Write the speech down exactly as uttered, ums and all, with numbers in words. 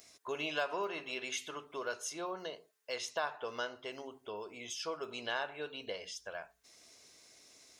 Con i lavori di ristrutturazione è stato mantenuto il solo binario di destra.